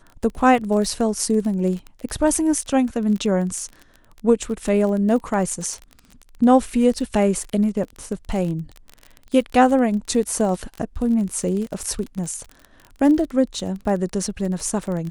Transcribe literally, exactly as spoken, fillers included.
The quiet voice fell soothingly, expressing a strength of endurance which would fail in no crisis, nor fear to face any depths of pain, yet gathering to itself a poignancy of sweetness, rendered richer by the discipline of suffering.